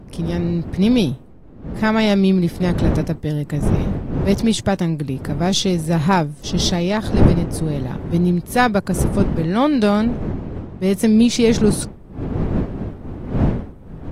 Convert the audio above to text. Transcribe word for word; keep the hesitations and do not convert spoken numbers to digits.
קניין פנימי. כמה ימים לפני הקלטת הפרק הזה, בית משפט אנגלי קבע שזהב ששייך לוונצואלה ונמצא בכספות בלונדון, בעצם מי שיש לו